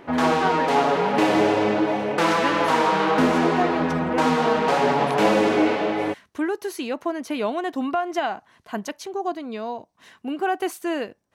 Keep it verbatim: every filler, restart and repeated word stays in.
블루투스 이어폰은 제 영혼의 동반자, 단짝 친구거든요. 뭉크라테스,